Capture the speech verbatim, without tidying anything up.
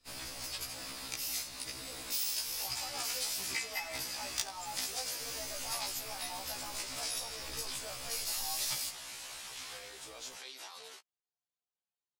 主要是黑糖。